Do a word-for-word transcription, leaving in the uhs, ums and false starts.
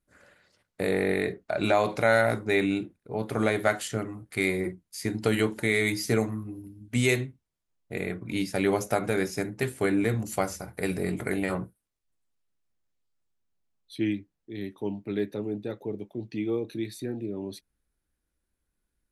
Eh, la otra del otro live action que siento yo que hicieron bien eh, y salió bastante decente fue el de Mufasa, el del Rey León. Sí, eh, completamente de acuerdo contigo, Cristian. Digamos